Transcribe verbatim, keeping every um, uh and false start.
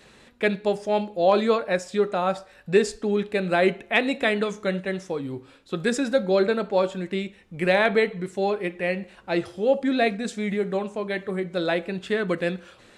can perform all your S E O tasks. This tool can write any kind of content for you. So this is the golden opportunity. Grab it before it ends. I hope you like this video. Don't forget to hit the like and share button.